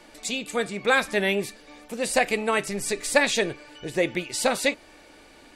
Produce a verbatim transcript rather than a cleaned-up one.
T twenty blast innings for the second night in succession as they beat Sussex